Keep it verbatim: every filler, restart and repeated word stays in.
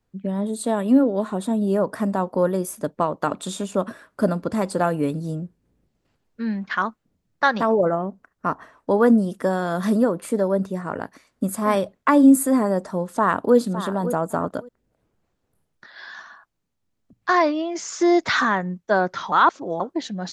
原来是这样，因为我好像也有看到过类似的报道，只是说可能不太知道原因。嗯，好，到你。到我喽。好，我问你一个很有趣的问题好了，你嗯，猜爱因斯坦的头发为什么是乱糟糟的？爱因斯坦的头发为什么